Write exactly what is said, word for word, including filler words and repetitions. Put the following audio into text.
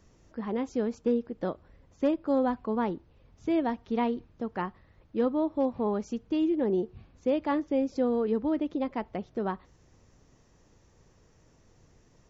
話をしていくと、成功は怖い、生は嫌いとか予防方法を知っているのに性感染症を予防できなかった人は